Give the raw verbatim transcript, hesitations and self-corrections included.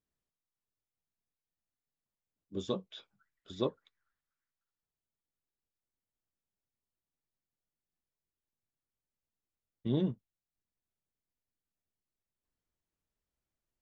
بالظبط. بالظبط. مم.